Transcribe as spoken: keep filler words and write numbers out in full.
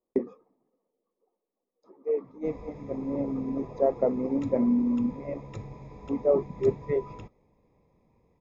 They gave him the name Nijaka, meaning the man without a face.